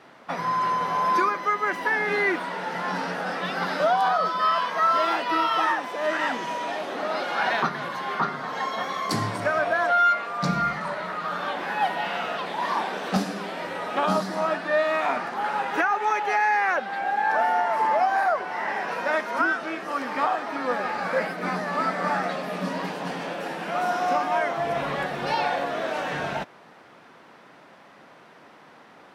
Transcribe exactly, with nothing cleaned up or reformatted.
Do it for Mercedes! Woo! Yeah, do it for Mercedes! He's coming back! Cowboy Dan! Cowboy Dan! Woo! That's two people, you gotta do it! Come here!